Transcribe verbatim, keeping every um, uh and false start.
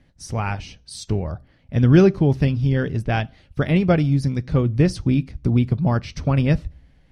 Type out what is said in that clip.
slash store. And the really cool thing here is that for anybody using the code this week, the week of March twentieth,